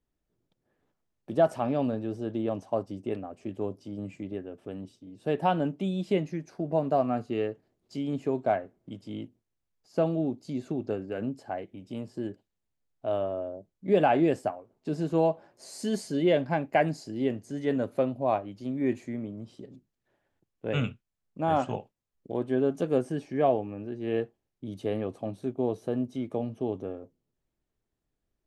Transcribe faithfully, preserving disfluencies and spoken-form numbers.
比较常用的就是利用超级电脑去做基因序列的分析，所以它能第一线去触碰到那些基因修改以及生物技术的人才，已经是呃越来越少了。就是说，湿实验和干实验之间的分化已经越趋明显。对，嗯、那我觉得这个是需要我们这些以前有从事过生技工作的